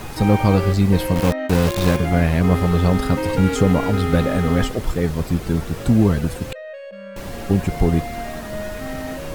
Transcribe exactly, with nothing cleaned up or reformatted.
dan ook hadden gezien is van dat uh, ze zeiden van Herman van der Zand gaat toch niet zomaar anders bij de N O S opgeven wat hij de, de Tour, het rondje politiek